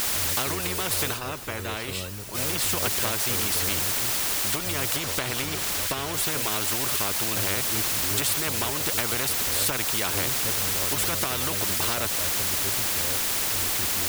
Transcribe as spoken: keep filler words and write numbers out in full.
अरुणिमा सिन्हा पैदाइश उन्नीस सौ अट्ठासी ईस्वी, दुनिया की पहली पाँव से माजूर खातून है जिसने माउंट एवरेस्ट सर किया है। उसका ताल्लुक भारत